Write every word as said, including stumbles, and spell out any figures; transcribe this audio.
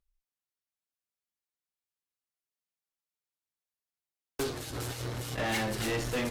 And this thing